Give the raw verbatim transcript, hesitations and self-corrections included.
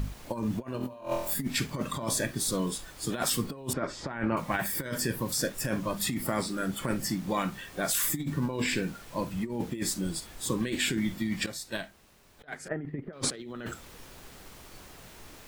on one of our future podcast episodes. So that's for those that sign up by thirtieth of September two thousand twenty-one. That's free promotion of your business. So make sure you do just that. Jax, anything else that you want to